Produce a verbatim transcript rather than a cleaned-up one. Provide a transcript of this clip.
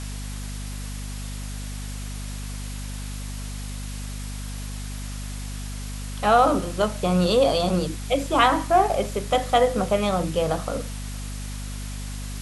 اه بالظبط، يعني ايه، يعني تحسي عارفة الستات خدت مكان الرجالة خلاص.